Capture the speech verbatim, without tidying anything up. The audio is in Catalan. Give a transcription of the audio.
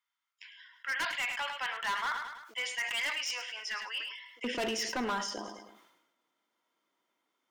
Però no crec que el panorama, des d'aquella visió fins avui, diferisca massa.